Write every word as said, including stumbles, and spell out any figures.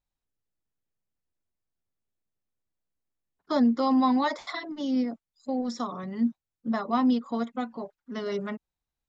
ส่วนตัวมองว่าถ้ามีครูสอนแบบว่ามีโค้ชประกบเลยมัน